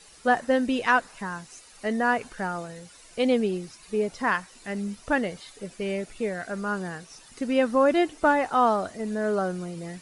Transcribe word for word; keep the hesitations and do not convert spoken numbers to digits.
Let them be outcasts and night prowlers, enemies to be attacked and punished if they appear among us, to be avoided by all in their loneliness.